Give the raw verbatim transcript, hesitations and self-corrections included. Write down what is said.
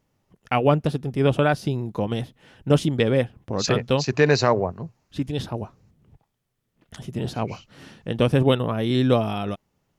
aguanta setenta y dos horas sin comer, no sin beber, por lo sí, tanto... Si tienes agua, ¿no? Si tienes agua. Si tienes agua. Entonces, bueno, ahí lo... lo